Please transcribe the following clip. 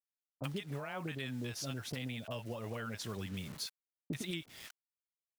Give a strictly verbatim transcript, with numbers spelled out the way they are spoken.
I'm getting grounded in this understanding of what awareness really means. It's,